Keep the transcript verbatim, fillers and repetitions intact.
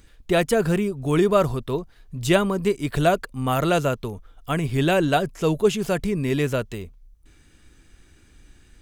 त्याच्या घरी गोळीबार होतो, ज्यामध्ये इख्लाक मारला जातो आणि हिलालला चौकशीसाठी नेले जाते.